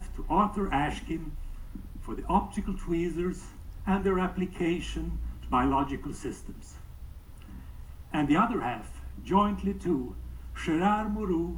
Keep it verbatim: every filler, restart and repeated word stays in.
to Arthur Ashkin for the optical tweezers and their application to biological systems. And the other half, jointly to Gérard Mourou